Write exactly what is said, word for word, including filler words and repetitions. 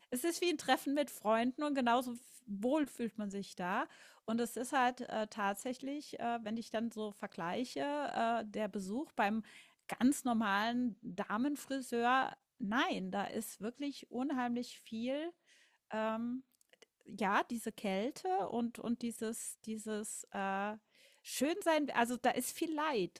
Es ist wie ein Treffen mit Freunden und genauso f- wohl fühlt man sich da. Und es ist halt äh, tatsächlich, äh, wenn ich dann so vergleiche, äh, der Besuch beim ganz normalen Damenfriseur, nein, da ist wirklich unheimlich viel, ähm, ja, diese Kälte und, und dieses, dieses äh, Schönsein, also da ist viel Leid